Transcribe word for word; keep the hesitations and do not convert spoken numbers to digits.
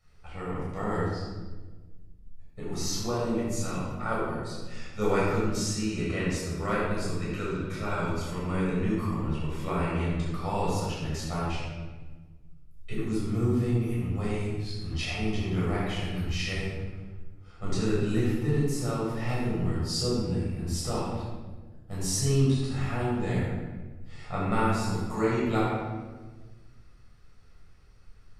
A herd of birds. It was swelling itself outwards, though I couldn't see against the brightness of the gilded clouds from where the newcomers were flying in to cause such an expansion. It was moving in waves and changing direction and shape, until it lifted itself heavenward suddenly and stopped, and seemed to hang there, a mass of grey black